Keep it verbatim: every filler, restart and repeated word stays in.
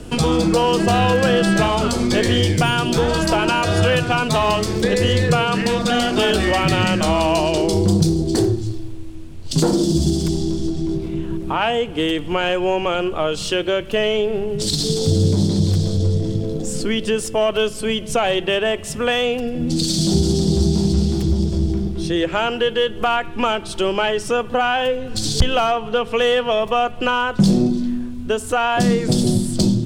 Bamboo grows always strong. The big bamboo stand up straight and tall. The big bamboo pleases one and all. I gave my woman a sugar cane. Sweet is for the sweets, I did explain. She handed it back much to my surprise. She loved the flavor but not the size.